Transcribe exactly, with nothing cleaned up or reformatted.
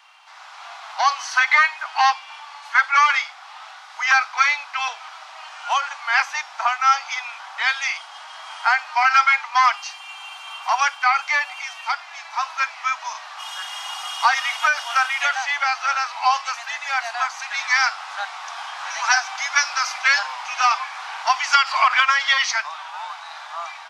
On second of February, we are going to hold massive dharna in Delhi and Parliament March. Our target is thirty thousand people. I request the leadership as well as all the seniors who are sitting here, who has given the strength to the officers' organization.